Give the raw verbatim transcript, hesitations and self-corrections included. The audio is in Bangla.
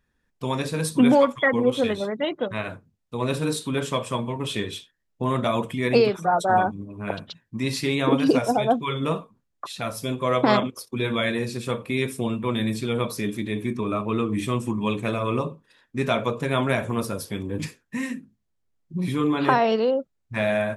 তোমাদের সাথে স্কুলের সব বোর্ডটা সম্পর্ক দিয়ে চলে শেষ। যাবে, তাই তো? হ্যাঁ, তোমাদের সাথে স্কুলের সব সম্পর্ক শেষ, কোনো ডাউট ক্লিয়ারিং এ ক্লাস কিছু বাবা! হবে না। হ্যাঁ, দিয়ে সেই আমাদের এ সাসপেন্ড বাবা! করলো। সাসপেন্ড করার পর হ্যাঁ। আমরা স্কুলের বাইরে এসে সব কে ফোন টোন এনেছিল, সব সেলফি টেলফি তোলা হলো, ভীষণ ফুটবল খেলা হলো। দিয়ে তারপর থেকে আমরা এখনো সাসপেন্ডেড। ভীষণ মানে। হায় রে! হ্যাঁ,